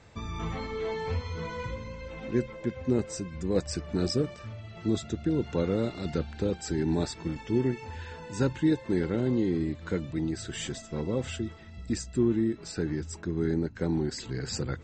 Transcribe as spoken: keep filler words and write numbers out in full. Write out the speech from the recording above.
Лет пятнадцать-двадцать назад наступила пора адаптации масс-культуры, запретной ранее и как бы не существовавшей истории советского инакомыслия сорока